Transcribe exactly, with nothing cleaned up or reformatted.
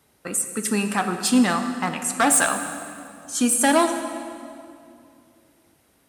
between cappuccino and espresso. She settled